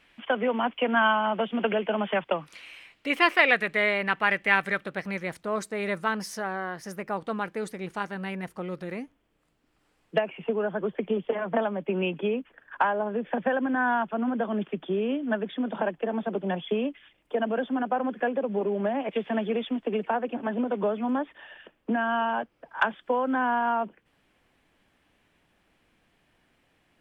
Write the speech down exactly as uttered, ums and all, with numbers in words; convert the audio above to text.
στα δύο μάτς και να δώσουμε τον καλύτερο μας σε αυτό. Τι θα θέλατε να πάρετε αύριο από το παιχνίδι αυτό, ώστε η ρεβάνς στις δεκαοκτώ Μαρτίου στην Γλυφάδα να είναι ευκολότερη? Εντάξει, σίγουρα θα ακούσει κλισέ αν θέλαμε τη νίκη, αλλά θα θέλαμε να φανούμε ανταγωνιστικοί, να δείξουμε το χαρακτήρα μας από την αρχή και να μπορέσουμε να πάρουμε ό,τι καλύτερο μπορούμε, έτσι ώστε να γυρίσουμε στην Γλυφάδα και μαζί με τον κόσμο μας να, ας πω, να...